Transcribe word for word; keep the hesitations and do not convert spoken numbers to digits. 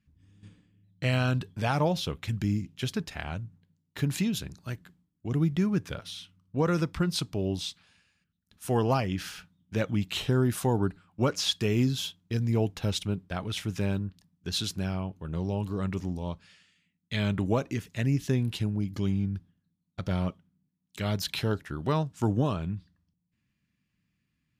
And that also can be just a tad confusing. Like, what do we do with this? What are the principles for life that we carry forward? What stays in the Old Testament? That was for then. This is now. We're no longer under the law. And what, if anything, can we glean about God's character? Well, for one,